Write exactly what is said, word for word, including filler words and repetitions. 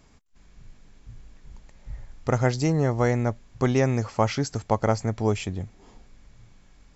прохождение военнопленных фашистов по красной площади